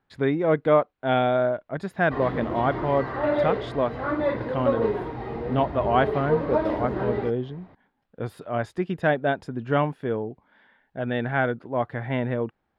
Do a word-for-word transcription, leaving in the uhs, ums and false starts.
Actually, I got, uh, I just had like an iPod Touch, like the kind of, not the iPhone, but the iPod version. I sticky taped that to the drum fill and then had it like a handheld